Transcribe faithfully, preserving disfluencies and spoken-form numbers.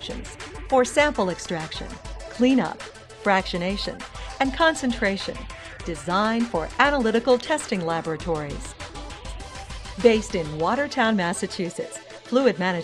for sample extraction, cleanup, fractionation, and concentration, designed for analytical testing laboratories. Based in Watertown, Massachusetts, Fluid Management